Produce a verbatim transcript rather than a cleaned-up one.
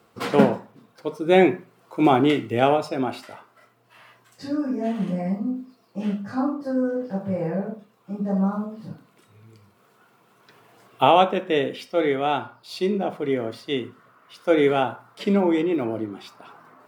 と突然熊に出会わせました。Two young men encountered a bear in the mountain. 慌てて一人は死んだふりをし、一人は木の上に登りました。